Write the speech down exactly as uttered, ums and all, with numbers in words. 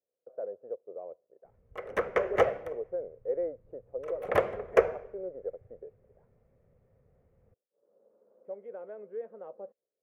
다는 지적도 나왔습니다. 오늘 같은 곳은 엘에이치 전관 박준우 기자가 취재했습니다. 경기 남양주의 한 아파트